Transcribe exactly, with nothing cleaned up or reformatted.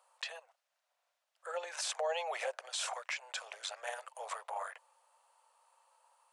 Tin. Early this morning we had the misfortune to lose a man overboard.